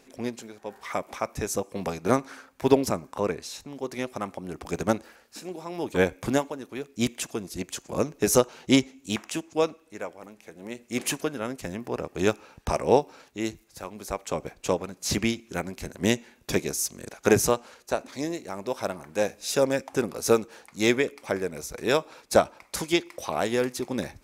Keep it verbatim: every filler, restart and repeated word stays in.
공인중개사법 파트에서 공부하게 되는 부동산 거래 신고 등에 관한 법률을 보게 되면 신고 항목에 분양권이고요, 입주권이죠. 입주권. 그래서 이 입주권이라고 하는 개념이 입주권이라는 개념이 뭐라고요? 바로 이 정비사업조합의 조합원의 지위라는 개념이 되겠습니다. 그래서 자 당연히 양도 가능한데 시험에 뜨는 것은 예외 관련해서요. 자 투기 과열지구 내